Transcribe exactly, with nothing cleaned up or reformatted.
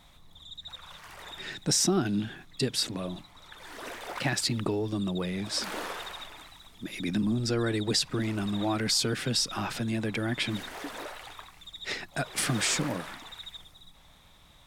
The sun dips low, casting gold on the waves. Maybe the moon's already whispering on the water's surface off in the other direction. Uh, from shore,